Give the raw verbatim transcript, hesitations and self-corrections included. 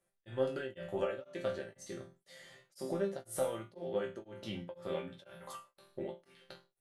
エムアンドエー に憧れたって感じじゃないですけど、そこで携わると割と大きいインパクトがあるんじゃないのかなと思っていると